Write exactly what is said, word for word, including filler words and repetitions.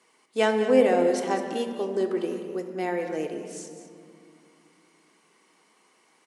Young widows have equal liberty with married ladies.